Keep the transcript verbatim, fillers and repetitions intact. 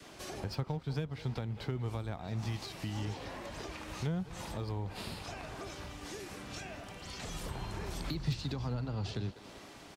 Jetzt verkauft er selber schon deine Türme, weil er einsieht, wie... Ne? Also... Episch die doch an anderer Stelle.